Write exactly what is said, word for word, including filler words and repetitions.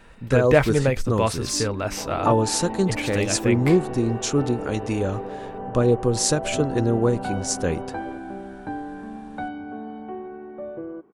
that definitely makes hypnosis. the bosses feel less uh, Our second case removed the intruding idea by a perception in a waking state.